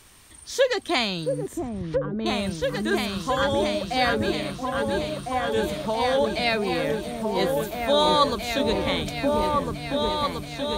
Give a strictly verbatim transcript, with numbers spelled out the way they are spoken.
Sugar canes. Sugar canes. I mean, sugar this canes. Whole area, this whole area is full of sugar canes. Full of sugar